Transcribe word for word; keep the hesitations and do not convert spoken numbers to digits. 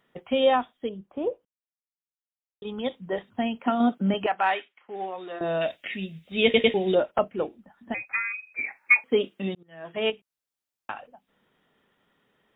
Le T R C T, limite de cinquante mégabytes pour le, puis dix pour le upload. C'est une règle.